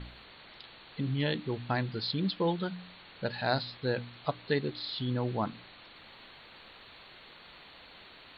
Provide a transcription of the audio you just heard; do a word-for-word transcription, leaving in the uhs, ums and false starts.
In here you'll find the scenes folder that has the updated Xeno one.